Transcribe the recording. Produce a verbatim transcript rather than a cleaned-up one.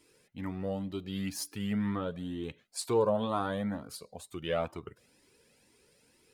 in un mondo di Steam, di store online. Ho studiato perché